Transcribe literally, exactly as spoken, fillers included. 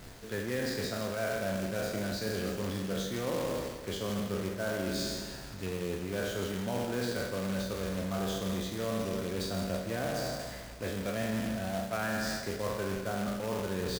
expedients que s'han obert a entitats financeres o fons d'inversió que són propietaris de diversos immobles que actualment es troben en males condicions o que bé estan tapiats. L'Ajuntament fa anys que porta dictant ordres